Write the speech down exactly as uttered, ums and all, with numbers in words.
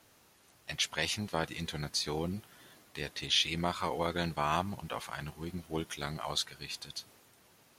Entsprechend war die Intonation der Teschemacher-Orgeln warm und auf einen ruhigen Wohlklang ausgerichtet.